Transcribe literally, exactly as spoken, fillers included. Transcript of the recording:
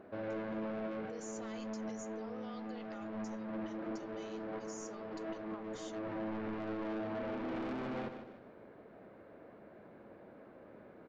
The site is no longer active and the domain was sold at auction.